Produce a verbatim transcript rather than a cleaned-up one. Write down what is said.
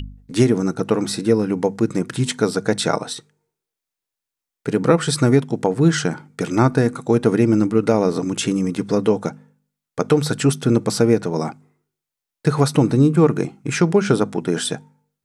Дерево, на котором сидела любопытная птичка, закачалось. Перебравшись на ветку повыше, пернатая какое-то время наблюдала за мучениями диплодока, потом сочувственно посоветовала: «Ты хвостом-то не дергай, еще больше запутаешься.